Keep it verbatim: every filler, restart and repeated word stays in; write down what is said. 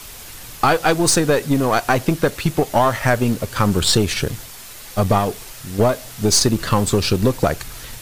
I, I will say that, you know, I, I think that people are having a conversation about what the city council should look like.